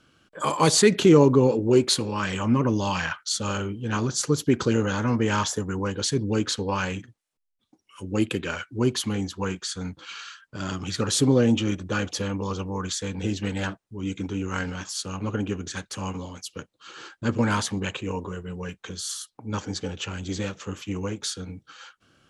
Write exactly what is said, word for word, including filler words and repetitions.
I said Kyogo weeks away. I'm not a liar. So, you know, let's let's be clear about it. I don't want to be asked every week. I said weeks away a week ago. Weeks means weeks. And um, he's got a similar injury to Dave Turnbull, as I've already said, and he's been out. Well, you can do your own maths. So I'm not going to give exact timelines, but no point asking about Kyogo every week because nothing's going to change. He's out for a few weeks and